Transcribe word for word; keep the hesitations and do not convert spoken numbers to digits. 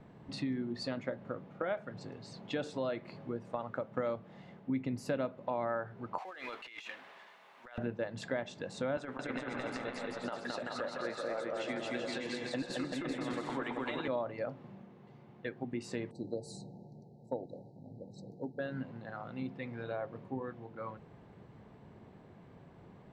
to Soundtrack Pro preferences, just like with Final Cut Pro, we can set up our recording location rather than scratch this. So as a result, it's not necessary. So I would choose and from recording any audio, it will be saved to this folder. I'm going to say open, and now anything that I record will go in.